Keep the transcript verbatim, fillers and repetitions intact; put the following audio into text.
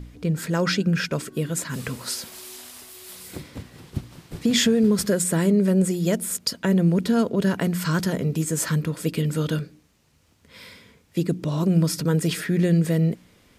den flauschigen Stoff ihres Handtuchs. Wie schön musste es sein, wenn sie jetzt eine Mutter oder ein Vater in dieses Handtuch wickeln würde. Wie geborgen musste man sich fühlen, wenn